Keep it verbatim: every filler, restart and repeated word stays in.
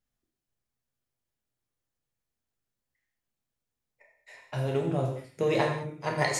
Ờ, đúng rồi, tôi ăn ăn hải